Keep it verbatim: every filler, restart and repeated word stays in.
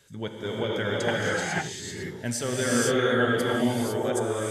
what the what their attack is. And so there are moments where that's a